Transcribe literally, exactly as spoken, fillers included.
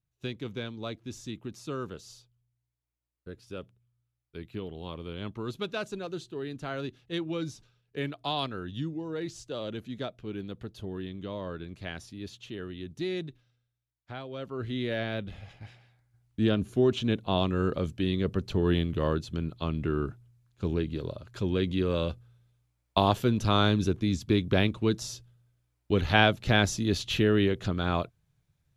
Think of them like the Secret Service, except they killed a lot of the emperors. But that's another story entirely. It was an honor. You were a stud if you got put in the Praetorian Guard, and Cassius Chaerea did. However, he had the unfortunate honor of being a Praetorian Guardsman under Caligula. Caligula, oftentimes at these big banquets, would have Cassius Chaerea come out